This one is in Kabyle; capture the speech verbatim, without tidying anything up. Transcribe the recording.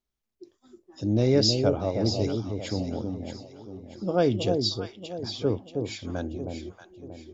Tenna-as keṛheɣ widak yettcummun, dɣa yeǧǧa-tt teḥsu cemma n Yuc.